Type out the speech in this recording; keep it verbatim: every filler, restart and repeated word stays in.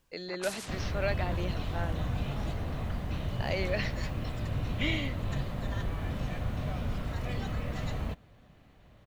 اللي الواحد بيتفرج عليها فعلا. ايوه.